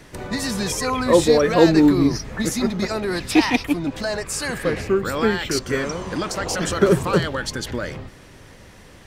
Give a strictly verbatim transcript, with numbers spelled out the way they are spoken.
This is the Solar oh Ship boy, Radical. We seem to be under attack from the planet's surface. Relax, kid. It looks like some sort of fireworks display.